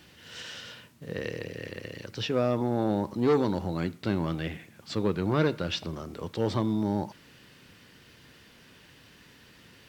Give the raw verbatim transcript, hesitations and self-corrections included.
えー、私はもう女房の方が一点はね、そこで生まれた人なんで、お父さんも